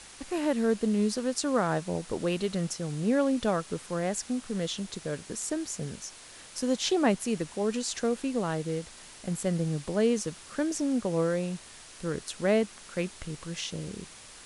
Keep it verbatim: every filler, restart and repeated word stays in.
Becca had heard the news of its arrival, but waited until nearly dark before asking permission to go to the Simpsons, so that she might see the gorgeous trophy lighted and sending a blaze of crimson glory through its red crepe paper shade.